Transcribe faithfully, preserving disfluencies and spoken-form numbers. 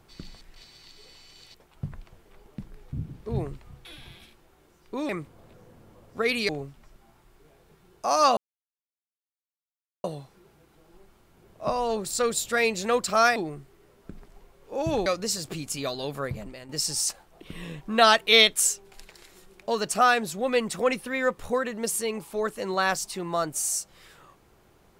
Ooh. Ooh. Radio. Oh. Oh. Oh, so strange. No time. Oh, oh, this is P T all over again, man. This is not it. Oh, the Times. Woman, twenty-three, reported missing fourth and last two months.